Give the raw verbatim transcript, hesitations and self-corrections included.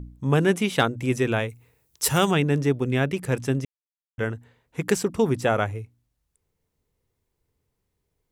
मन जी शांतीअ जे लाइ छह महीननि जे बुनियादी ख़र्चनि जी करणु हिकु सुठो वीचारु आहे।